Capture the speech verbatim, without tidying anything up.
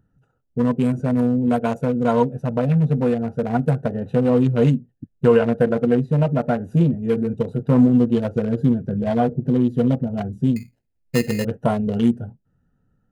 Uno piensa en un, La Casa del Dragón, esas vainas no se podían hacer antes hasta que H B O dijo, ahí, yo voy a meter la televisión la plata del cine. Y desde entonces todo el mundo quiere hacer eso y meterle a la televisión la plata del cine, porque es lo que está dando ahorita.